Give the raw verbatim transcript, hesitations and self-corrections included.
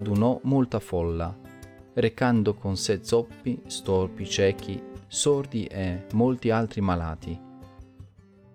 radunò molta folla, recando con sé zoppi, storpi, ciechi, sordi e molti altri malati.